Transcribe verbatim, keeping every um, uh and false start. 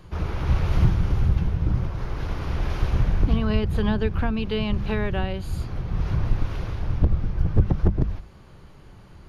Anyway, it's another crummy day in paradise.